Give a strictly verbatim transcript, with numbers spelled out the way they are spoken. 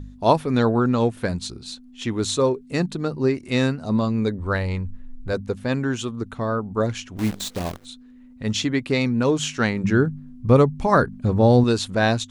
Often there were no fences. She was so intimately in among the grain that the fenders of the car brushed wheat stalks, and she became no stranger, but a part of all this vast